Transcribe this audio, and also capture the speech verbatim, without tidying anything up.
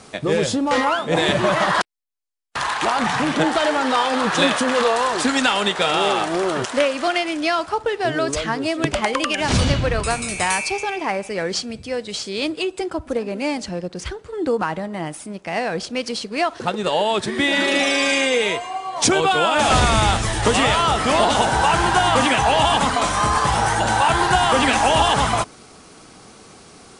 너무 예. 심하냐? 네. 난 쿵쿵따리만 나오면 춤추거든. 네. 춤이 나오니까. 네, 네. 네, 이번에는요 커플별로 장애물 달리기를 한번 해보려고 합니다. 최선을 다해서 열심히 뛰어주신 일 등 커플에게는 저희가 또 상품도 마련해놨으니까요. 열심히 해주시고요. 갑니다. 어, 준비! 출발! 어, 좋아요. 조심해. 아, 어, 빠릅니다. 조심해. 어, 빠릅니다. 조심해. 어.